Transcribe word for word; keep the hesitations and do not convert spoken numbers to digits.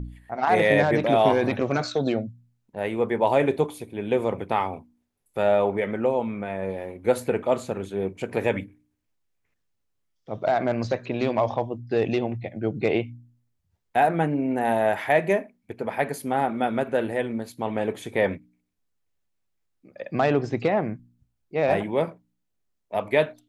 انا عارف آه، انها ديكلوف... بيبقى ديكلوفيناك صوديوم. ايوه بيبقى هايلي توكسيك للليفر بتاعهم. ف وبيعمل لهم جاستريك ألسرز بشكل غبي. طب اعمل مسكن ليهم او خافض ليهم ك- بيبقى ايه؟ أأمن آه، حاجة بتبقى حاجة اسمها م- مادة اللي هي الم- اسمها الميلوكسيكام. مايلوكزيكام. ياه. أيوه. آه، بجد.